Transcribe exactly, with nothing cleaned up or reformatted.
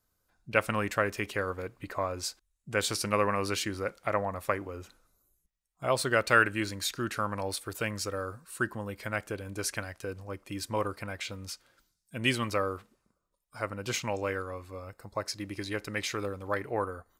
definitely try to take care of it, because that's just another one of those issues that I don't want to fight with. I also got tired of using screw terminals for things that are frequently connected and disconnected, like these motor connections. And these ones are have an additional layer of uh, complexity because you have to make sure they're in the right order.